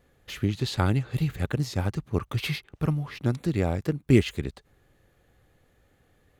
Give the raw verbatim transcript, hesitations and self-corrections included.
شوِیٚجدِ سانہِ حریف ہیکن زیادٕ پرکشش پروموشنن تہٕ رعایتن پیش کٔرتھ۔